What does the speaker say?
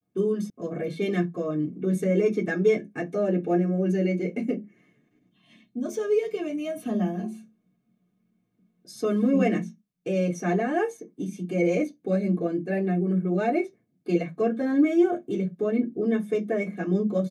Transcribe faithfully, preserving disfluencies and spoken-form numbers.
dulce o rellenas con dulce de leche también. A todo le ponemos dulce de leche. No sabía que venían saladas. Son muy Sí. buenas. Eh, saladas y si querés puedes encontrar en algunos lugares que las cortan al medio y les ponen una feta de jamón cocido.